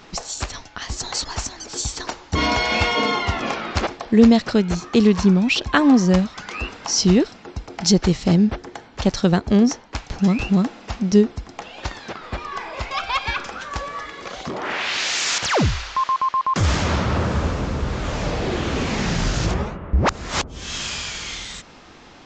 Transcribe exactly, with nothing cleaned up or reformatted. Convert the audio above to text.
six cents à cent soixante-dix ans. Le mercredi et le dimanche à onze heures sur Jet F M quatre-vingt-onze point deux.